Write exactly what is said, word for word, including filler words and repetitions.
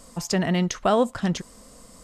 Boston and in twelve countries.